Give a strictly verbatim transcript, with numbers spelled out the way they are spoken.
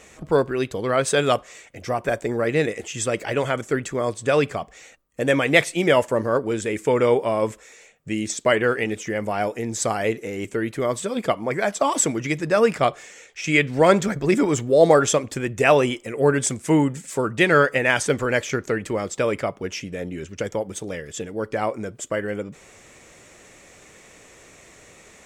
appropriately, told her how to set it up, and dropped that thing right in it. And she's like, I don't have a thirty-two ounce deli cup. And then my next email from her was a photo of the spider in its jam vial inside a thirty-two ounce deli cup. I'm like, that's awesome. Where'd you get the deli cup? She had run to, I believe it was Walmart or something, to the deli and ordered some food for dinner and asked them for an extra thirty-two ounce deli cup, which she then used, which I thought was hilarious. And it worked out, and the spider ended up